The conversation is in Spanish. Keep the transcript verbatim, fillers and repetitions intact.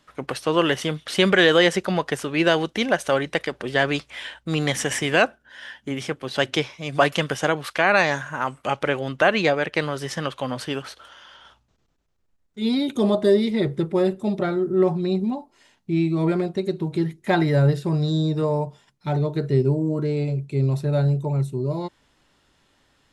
Porque pues todo le siem- siempre le doy así como que su vida útil hasta ahorita que pues ya vi mi necesidad y dije pues hay que, hay que empezar a buscar, a, a a preguntar y a ver qué nos dicen los conocidos. Y como te dije, te puedes comprar los mismos y obviamente que tú quieres calidad de sonido, algo que te dure, que no se dañen con el sudor.